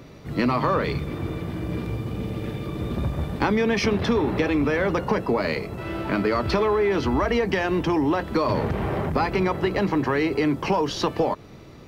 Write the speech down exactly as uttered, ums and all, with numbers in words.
in a hurry. Ammunition, too, getting there the quick way. And the artillery is ready again to let go, backing up the infantry in close support.